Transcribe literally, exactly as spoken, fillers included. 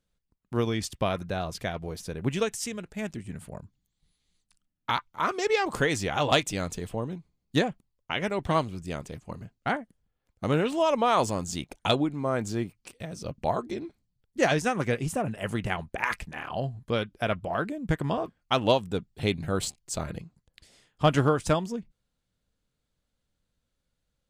released by the Dallas Cowboys today. Would you like to see him in a Panthers uniform? I, I maybe I'm crazy. I like D'Onta Foreman. Yeah, I got no problems with D'Onta Foreman. All right. I mean, there's a lot of miles on Zeke. I wouldn't mind Zeke as a bargain. Yeah, he's not like a, he's not an every down back now, but at a bargain, pick him up. I love the Hayden Hurst signing. Hunter Hurst Helmsley.